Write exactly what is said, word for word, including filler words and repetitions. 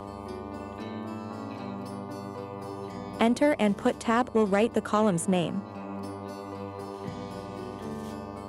Enter and put tab will write the column's name.